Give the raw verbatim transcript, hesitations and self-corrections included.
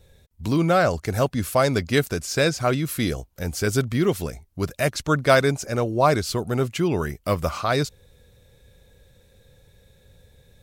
Blue Nile can help you find the gift that says how you feel and says it beautifully, with expert guidance and a wide assortment of jewelry of the highest